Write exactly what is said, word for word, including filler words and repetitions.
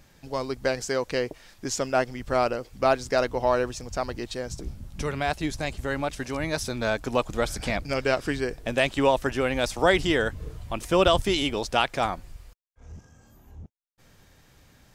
I'm going to look back and say, okay, this is something I can be proud of. But I just got to go hard every single time I get a chance to. Jordan Matthews, thank you very much for joining us, and uh, good luck with the rest of the camp. No doubt. Appreciate it. And thank you all for joining us right here on Philadelphia Eagles dot com.